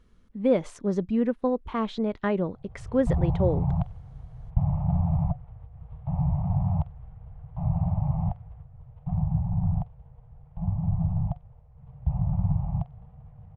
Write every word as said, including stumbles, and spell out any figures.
This was a beautiful, passionate idyll, exquisitely told.